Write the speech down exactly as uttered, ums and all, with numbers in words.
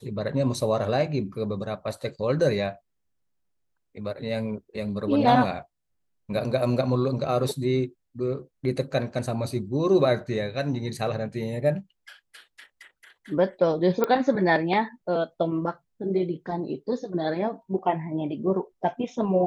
ibaratnya musyawarah lagi ke beberapa stakeholder ya, ibaratnya yang yang berwenang Iya, lah. Nggak nggak nggak melulu nggak harus di di- ditekankan sama si guru berarti ya kan, jadi salah nantinya kan. betul. Justru kan sebenarnya eh, tombak pendidikan itu sebenarnya bukan hanya di guru, tapi semua